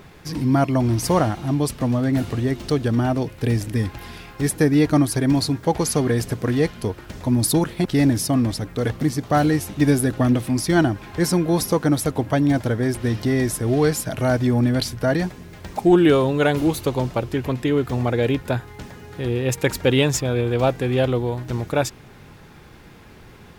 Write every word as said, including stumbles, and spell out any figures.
y Marlon Enzora, ambos promueven el proyecto llamado tres D. Este día conoceremos un poco sobre este proyecto, cómo surge, quiénes son los actores principales y desde cuándo funciona. Es un gusto que nos acompañen a través de Y S U S Radio Universitaria. Julio, un gran gusto compartir contigo y con Margarita eh, esta experiencia de debate, diálogo, democracia.